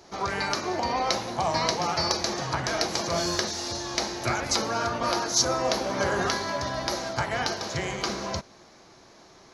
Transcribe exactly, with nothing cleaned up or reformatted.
Dance around my shoulder. I got tea.